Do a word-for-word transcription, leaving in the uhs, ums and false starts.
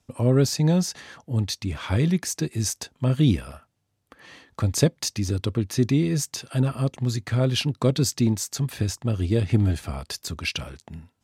Aura Singers und die heiligste ist Maria. Konzept dieser Doppel-C D ist, eine Art musikalischen Gottesdienst zum Fest Maria Himmelfahrt zu gestalten.